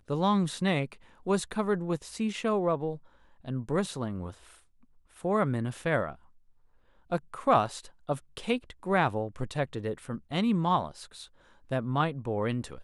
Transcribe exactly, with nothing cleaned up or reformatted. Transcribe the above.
The long snake was covered with seashell rubble and bristling with foraminifera. A crust of caked gravel protected it from any mollusks that might bore into it.